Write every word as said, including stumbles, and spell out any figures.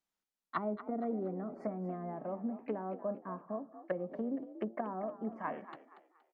A este relleno se añade arroz mezclado con ajo, perejil picado y sal.